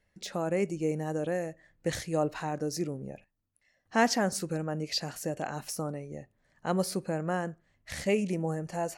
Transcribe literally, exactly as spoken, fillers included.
چاره دیگه ای نداره به خیال پردازی رو میاره. هرچند سوپرمن یک شخصیت افسانه‌ایه، اما سوپرمن خیلی مهمتر از